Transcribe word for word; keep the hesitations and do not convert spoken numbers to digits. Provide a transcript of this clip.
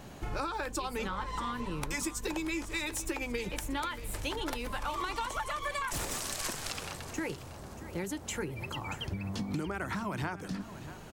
Ah, it's on me. It's not on you. Is it stinging me? It's stinging me. It's not stinging you, but oh my gosh, watch out for that! Tree. There's a tree in the car. No matter how it happened,